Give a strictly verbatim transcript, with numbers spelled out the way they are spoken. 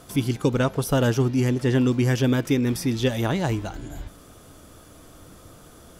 فيه الكبرى قصارى جهدها لتجنب هجمات النمس الجائع أيضا.